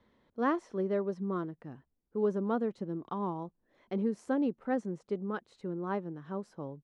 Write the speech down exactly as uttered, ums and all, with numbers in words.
Lastly, there was Monica, who was a mother to them all, and whose sunny presence did much to enliven the household.